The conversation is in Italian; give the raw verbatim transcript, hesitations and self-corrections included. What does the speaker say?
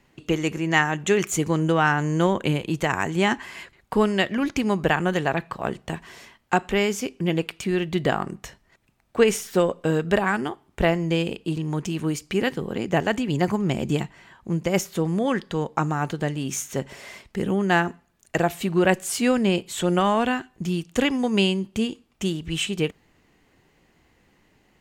Il pellegrinaggio, il secondo anno, eh, Italia, con l'ultimo brano della raccolta, Après une lecture de Dante. Questo eh, brano prende il motivo ispiratore dalla Divina Commedia, un testo molto amato da Liszt per una raffigurazione sonora di tre momenti tipici del